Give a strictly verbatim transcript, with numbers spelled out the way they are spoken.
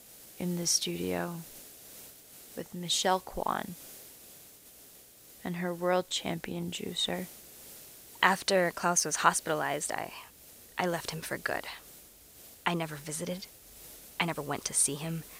in the studio with Michelle Kwan and her world champion juicer. After Klaus was hospitalized, I, I left him for good. I never visited. I never went to see him.